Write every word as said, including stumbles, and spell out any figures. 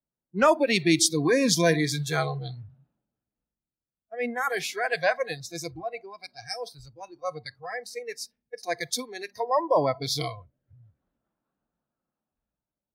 Nobody beats The Wiz, ladies and gentlemen. I mean, not a shred of evidence. There's a bloody glove at the house. There's a bloody glove at the crime scene. It's, it's like a two-minute Columbo episode.